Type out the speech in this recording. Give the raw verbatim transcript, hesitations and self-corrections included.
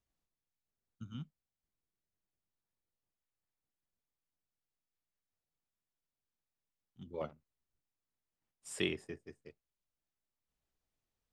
Ujú. Bueno, sí, sí, sí, sí.